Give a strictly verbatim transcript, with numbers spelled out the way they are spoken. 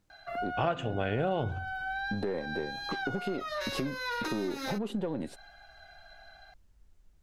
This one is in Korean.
아, 정말요? 네, 네. 그 혹시 지금 그 해보신 적은 있어요?